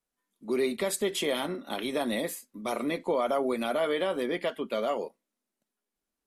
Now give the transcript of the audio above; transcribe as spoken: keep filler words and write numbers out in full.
Gure ikastetxean, agidanez, barneko arauen arabera debekatuta dago.